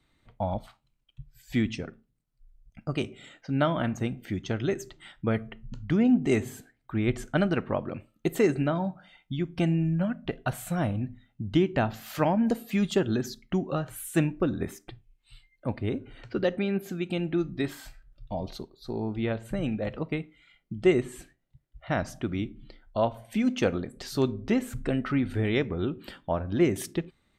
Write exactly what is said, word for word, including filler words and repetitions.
of future. Okay, so now I'm saying future list, but doing this creates another problem. It says now you cannot assign data from the future list to a simple list. Okay, so that means we can do this also. So we are saying that okay, this has to be a future list. So this country variable or list